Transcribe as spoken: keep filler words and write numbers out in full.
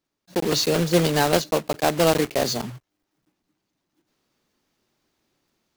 Poblacions dominades pel pecat de la riquesa.